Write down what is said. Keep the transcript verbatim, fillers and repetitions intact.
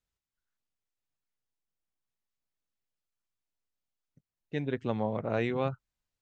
كندريك لامار، ايوه.